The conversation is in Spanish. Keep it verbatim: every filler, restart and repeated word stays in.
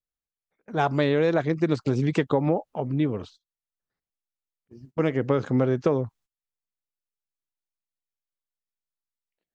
La mayoría de la gente los clasifica como omnívoros. Se supone que puedes comer de todo.